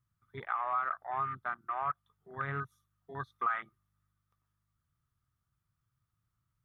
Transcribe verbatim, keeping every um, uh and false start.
We are on the North Wales coastline.